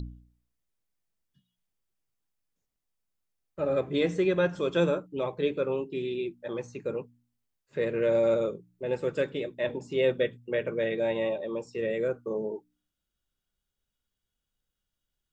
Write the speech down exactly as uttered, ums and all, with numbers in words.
BSc के बाद सोचा था नौकरी करूं कि एमएससी करूं। फिर अ, मैंने सोचा कि एमसीए बेटर रहेगा या एमएससी रहेगा, तो